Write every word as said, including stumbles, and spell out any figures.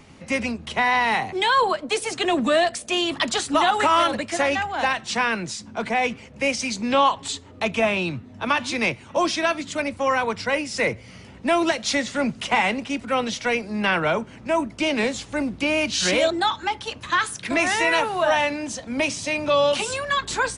Didn't care. No, this is gonna work, Steve. I just Look, know I can't it will because take I know her. that chance, okay? This is not a game. Imagine it. All she'll have is twenty-four hour Tracy. No lectures from Ken, keeping her on the straight and narrow. No dinners from Deirdre. She'll not make it past Crewe. Missing her friends, missing us. Can you not trust